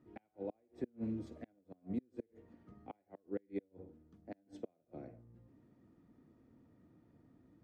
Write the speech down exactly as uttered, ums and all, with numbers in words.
Apple iTunes, Amazon Music, iHeartRadio, and Spotify.